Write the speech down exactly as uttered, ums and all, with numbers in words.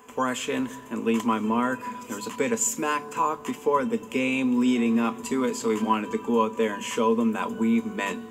impression and leave my mark. There was a bit of smack talk before the game leading up to it, so we wanted to go out there and show them that we meant